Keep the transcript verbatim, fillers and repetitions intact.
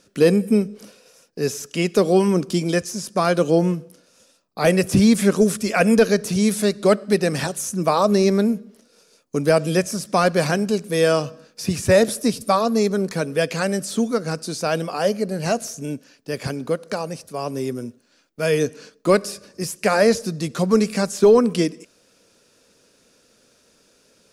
blenden. Es geht darum und ging letztes Mal darum, eine Tiefe ruft die andere Tiefe, Gott mit dem Herzen wahrnehmen. Und wir hatten letztes Mal behandelt, wer sich selbst nicht wahrnehmen kann, wer keinen Zugang hat zu seinem eigenen Herzen, der kann Gott gar nicht wahrnehmen. Weil Gott ist Geist und die Kommunikation geht